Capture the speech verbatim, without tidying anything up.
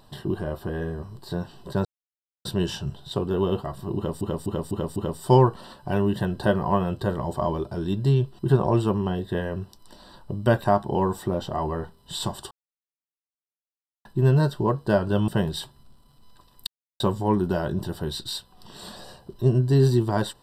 we have uh, transmission. So that we have we have we have we have we have we have four, and we can turn on and turn off our L E D. We can also make um, a backup or flash our software. In the network, there are the things of all the interfaces. In this device,